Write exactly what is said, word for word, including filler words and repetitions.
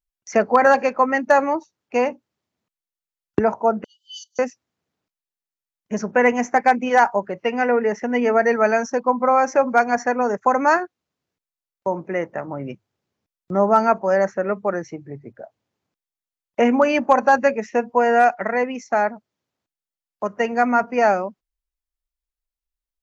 ¿Se acuerda que comentamos que los contribuyentes que superen esta cantidad o que tengan la obligación de llevar el balance de comprobación van a hacerlo de forma completa? Muy bien. No van a poder hacerlo por el simplificado. Es muy importante que usted pueda revisar o tenga mapeado